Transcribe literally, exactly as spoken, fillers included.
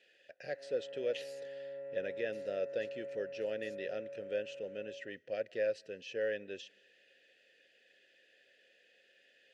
access to it. And again, uh, thank you for joining the Unconventional Ministry podcast and sharing this